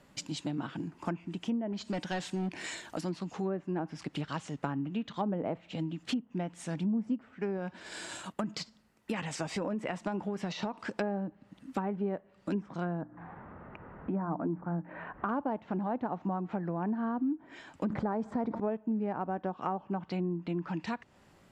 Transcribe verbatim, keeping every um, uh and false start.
nicht mehr machen, konnten die Kinder nicht mehr treffen aus unseren Kursen. Also es gibt die Rasselbande, die Trommeläffchen, die Piepmetze, die Musikflöhe. Und ja, das war für uns erstmal ein großer Schock, äh, weil wir unsere, ja, unsere Arbeit von heute auf morgen verloren haben. Und gleichzeitig wollten wir aber doch auch noch den, den Kontakt